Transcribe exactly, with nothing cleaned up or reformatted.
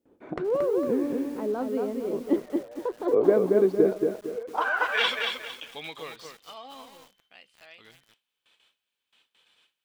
I love the ending. Oh, we haven't finished this yet. One more chorus. Oh.